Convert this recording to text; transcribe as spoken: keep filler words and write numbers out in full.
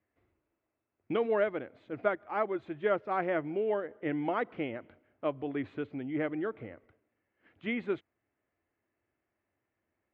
No more evidence. In fact, I would suggest I have more in my camp of belief system than you have in your camp. Jesus